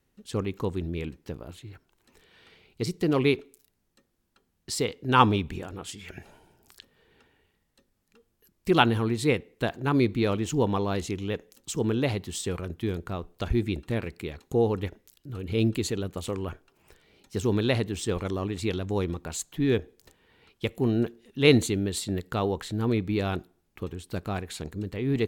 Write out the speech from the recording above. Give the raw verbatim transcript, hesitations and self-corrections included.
Se oli kovin miellyttävä asia. Ja sitten oli se Namibian asia. Tilannehan oli se, että Namibia oli suomalaisille Suomen lähetysseuran työn kautta hyvin tärkeä kohde noin henkisellä tasolla, ja Suomen lähetysseuralla oli siellä voimakas työ. Ja kun lensimme sinne kauaksi Namibiaan tuhatyhdeksänsataakahdeksankymmentäyhdeksän,